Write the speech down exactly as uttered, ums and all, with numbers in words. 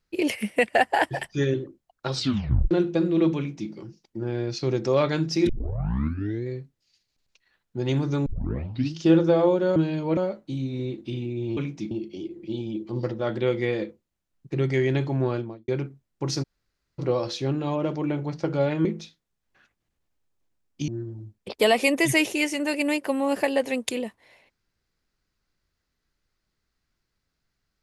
Es que así el péndulo político, eh, sobre todo acá en Chile. eh, Venimos de un de izquierda ahora, eh, ahora y, y político. Y, y- y en verdad creo que creo que viene como el mayor porcentaje de aprobación ahora por la encuesta académica. Y, Es que a la gente y se que yo siento que no hay cómo dejarla tranquila.